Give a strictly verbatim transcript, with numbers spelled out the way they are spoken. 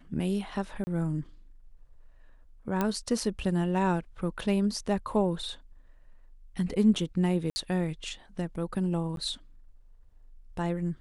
may have her own. Roused discipline aloud proclaims their cause, and injured navies urge their broken laws. Byron.